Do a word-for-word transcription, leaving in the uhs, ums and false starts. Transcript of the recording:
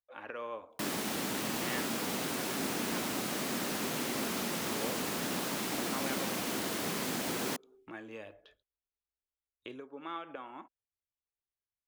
aroo malyet i lobo ma odongo